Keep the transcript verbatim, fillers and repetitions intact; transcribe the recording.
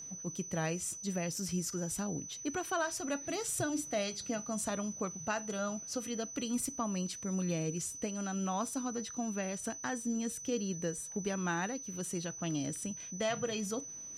o que traz diversos riscos à saúde. E para falar sobre a pressão estética em alcançar um corpo padrão, sofrida principalmente por mulheres, tenho na nossa roda de conversa as minhas queridas Ruby Amara, que vocês já conhecem, Débora Isoto,